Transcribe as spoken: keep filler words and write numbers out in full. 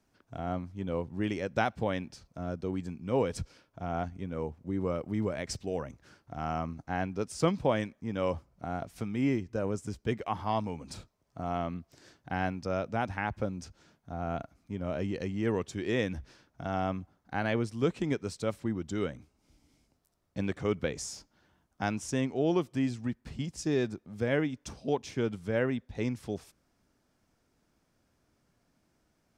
Um, you know, really at that point, uh, though we didn't know it, uh, you know, we were we were exploring. Um, and at some point, you know, uh, for me, there was this big aha moment, um, and uh, that happened, uh, you know, a, a year or two in, um, and I was looking at the stuff we were doing in the code base, and seeing all of these repeated, very tortured, very painful